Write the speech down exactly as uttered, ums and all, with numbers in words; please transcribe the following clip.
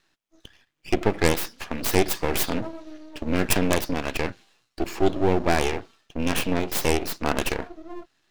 He progressed from salesperson to merchandise manager to footwear buyer to national sales manager.